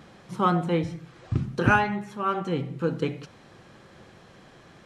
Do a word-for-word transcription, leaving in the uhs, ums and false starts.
zwanzig, dreiundzwanzig Predict